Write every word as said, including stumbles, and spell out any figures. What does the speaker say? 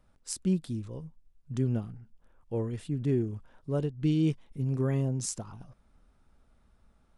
Speak evil, do none, or if you do, let it be in grand style.